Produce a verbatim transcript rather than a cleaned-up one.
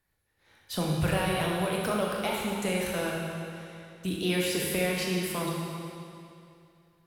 zo'n brei aan woorden. Ik kan ook echt niet tegen die eerste versie van